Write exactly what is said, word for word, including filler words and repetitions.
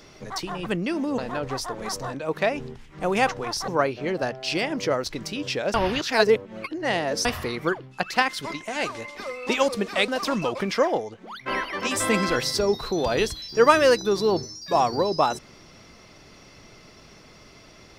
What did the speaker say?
A teenage a new move, and now just the wasteland, okay? And we have wasteland right here that jam jars can teach us. Oh, we'll try it. Nez, my favorite, attacks with the egg. The ultimate egg that's remote controlled. These things are so cool. I just, they remind me of like those little uh, robots.